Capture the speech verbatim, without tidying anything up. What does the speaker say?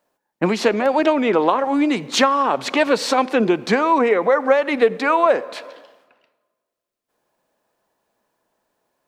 And we said, man, we don't need a lottery. We need jobs. Give us something to do here. We're ready to do it.